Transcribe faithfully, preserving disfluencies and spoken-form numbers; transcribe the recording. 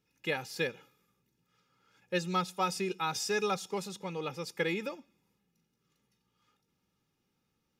que hacer. Es más fácil hacer las cosas cuando las has creído